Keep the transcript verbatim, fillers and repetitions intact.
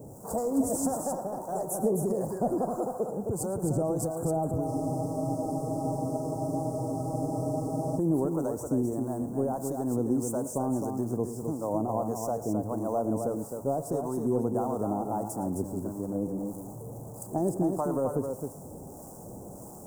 Case? Yes, they did. Berserker's always a crowd pleaser. Thing to work with I C, and then we're actually going to release that song as a digital single on August second, twenty eleven, so you'll actually be able to download it on iTunes, which is going to be amazing. And it's going to be part of our official